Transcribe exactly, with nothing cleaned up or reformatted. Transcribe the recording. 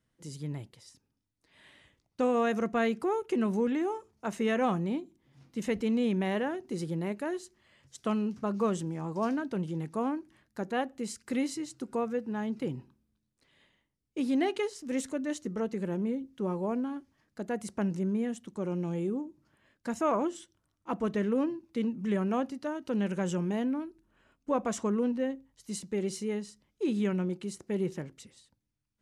τις γυναίκες. Το Ευρωπαϊκό Κοινοβούλιο αφιερώνει τη φετινή ημέρα της γυναίκας στον παγκόσμιο αγώνα των γυναικών κατά της κρίσης του κόβιντ δεκαεννιά. Οι γυναίκες βρίσκονται στην πρώτη γραμμή του αγώνα κατά της πανδημίας του κορονοϊού, καθώς αποτελούν την πλειονότητα των εργαζομένων που απασχολούνται στις υπηρεσίες υγειονομικής περίθαλψης.